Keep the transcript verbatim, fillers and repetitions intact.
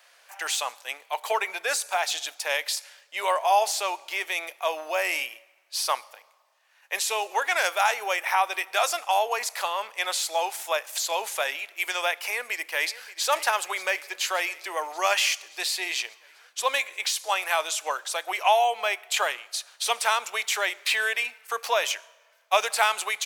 after something, according to this passage of text, you are also giving away something. And so we're going to evaluate how that it doesn't always come in a slow slow fade, even though that can be the case. Sometimes we make the trade through a rushed decision. So let me explain how this works. Like, we all make trades. Sometimes we trade purity for pleasure. Other times we